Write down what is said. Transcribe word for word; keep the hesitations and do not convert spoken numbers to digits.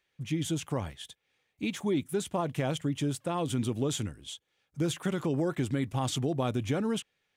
Jesus Christ. Each week, this podcast reaches thousands of listeners. This critical work is made possible by the generous